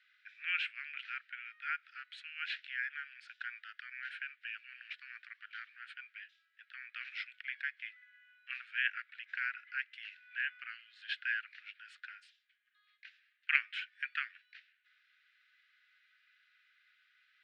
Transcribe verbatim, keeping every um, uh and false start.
Nós vamos dar prioridade a pessoas que ainda não se candidataram no F N B ou não estão a trabalhar no F N B. Então damos um clique aqui, onde vem aplicar aqui, né, para os externos nesse caso. Prontos, então